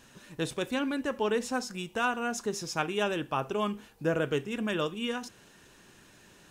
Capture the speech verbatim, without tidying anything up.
especialmente por esas guitarras que se salía del patrón de repetir melodías